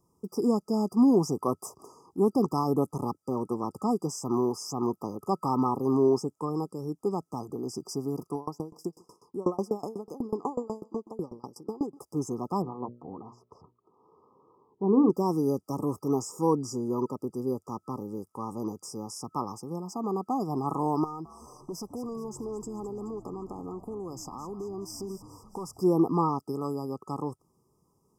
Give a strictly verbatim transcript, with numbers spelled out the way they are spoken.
Itse iäkkäät muusikot, joiden taidot rappeutuvat kaikessa muussa, mutta jotka kamarimuusikkoina kehittyvät täydellisiksi virtuoseiksi, jollaisia eivät ennen olleet, mutta jollaisina nyt pysyvät aivan loppuun asti. Ja niin kävi, että ruhtinas Foggi, jonka piti viettää pari viikkoa Venetsiassa, palasi vielä samana päivänä Roomaan, missä kuningas myönsi hänelle muutaman päivän kuluessa audienssin koskien maatiloja, jotka ruhtinas